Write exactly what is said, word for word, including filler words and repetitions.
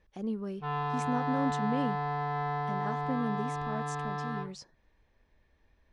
Anyway, he's not known to me, and I've been in these parts twenty years.